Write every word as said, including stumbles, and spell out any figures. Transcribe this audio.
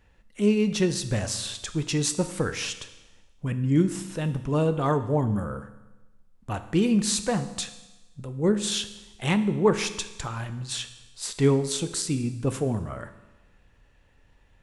Age is best, which is the first, when youth and blood are warmer. But being spent, the worse and worst times still succeed the former.